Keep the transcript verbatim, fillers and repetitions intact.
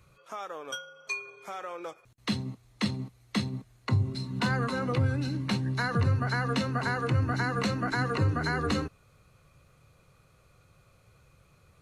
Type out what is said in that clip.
I don't know. I don't know. I remember when. I remember. I remember. I remember. I remember. I remember. I remember.